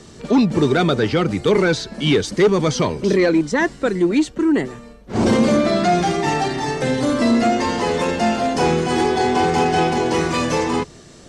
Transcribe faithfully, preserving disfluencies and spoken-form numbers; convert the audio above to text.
Un programa de Jordi Torres i Esteve Bassols. Realitzat per Lluís Prunera.